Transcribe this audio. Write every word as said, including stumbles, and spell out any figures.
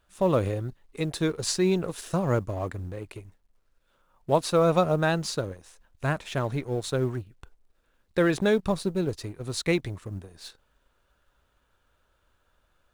follow him into a scene of thorough bargain-making. Whatsoever a man soweth, that shall he also reap. There is no possibility of escaping from this.